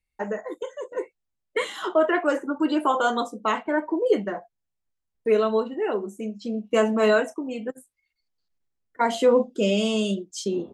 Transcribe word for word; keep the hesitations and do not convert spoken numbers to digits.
Outra coisa que não podia faltar no nosso parque era comida. Pelo amor de Deus, assim, tinha que ter as melhores comidas. Cachorro quente,